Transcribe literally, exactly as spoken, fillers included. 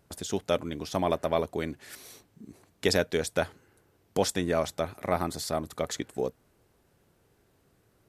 suhtaudun niin kuin samalla tavalla kuin kesätyöstä postinjaosta rahansa saanut kaksikymmentä vuotta.